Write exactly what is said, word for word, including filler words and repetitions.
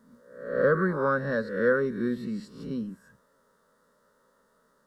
Everyone has Barry Busey's teeth.